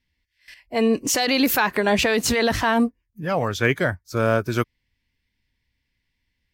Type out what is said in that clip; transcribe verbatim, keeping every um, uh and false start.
En zouden jullie vaker naar zoiets willen gaan? Ja hoor, zeker. Het, uh, het is ook